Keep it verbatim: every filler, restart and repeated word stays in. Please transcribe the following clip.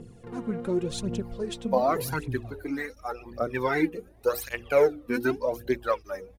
I would go to such a place tomorrow. Parts are typically un- unwind the center rhythm of the drumline.